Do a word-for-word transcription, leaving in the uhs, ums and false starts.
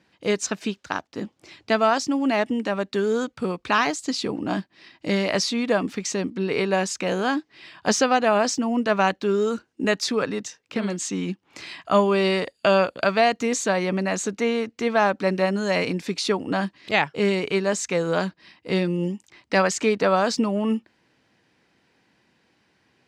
øh, trafikdræbte. Der var også nogle af dem, der var døde på plejestationer øh, af sygdom for eksempel, eller skader. Og så var der også nogen, der var døde naturligt, kan man sige. Og, øh, og, og hvad er det så? Jamen altså, det, det var blandt andet af infektioner ja. øh, eller skader. Øhm, der var sket, der var også nogen,